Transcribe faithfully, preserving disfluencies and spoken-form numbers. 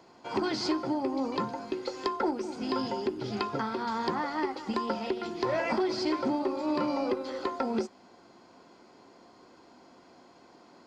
खुशबू उसी की आती है, खुशबू